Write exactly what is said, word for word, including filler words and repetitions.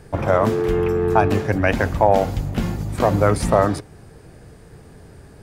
and you can make a call from those phones.